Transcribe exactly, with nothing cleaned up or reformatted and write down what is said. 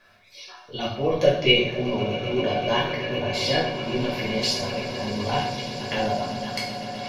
La porta té una obertura d'arc rebaixat i una finestra rectangular a cada banda.